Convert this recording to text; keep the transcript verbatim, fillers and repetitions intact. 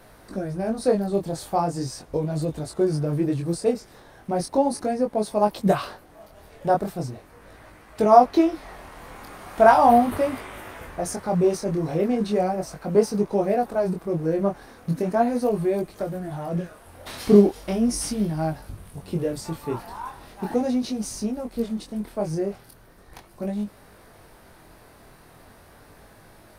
cães, né? Não sei nas outras fases ou nas outras coisas da vida de vocês, mas com os cães eu posso falar que dá. Dá pra fazer. Troquem pra ontem essa cabeça do remediar, essa cabeça do correr atrás do problema, do tentar resolver o que tá dando errado, pro ensinar o que deve ser feito. E quando a gente ensina o que a gente tem que fazer, quando a gente...